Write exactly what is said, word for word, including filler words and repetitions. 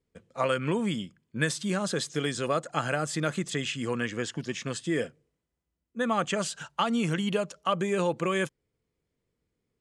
Ale mluví, nestíhá se stylizovat a hrát si na chytřejšího, než ve skutečnosti je. Nemá čas ani hlídat, aby jeho projev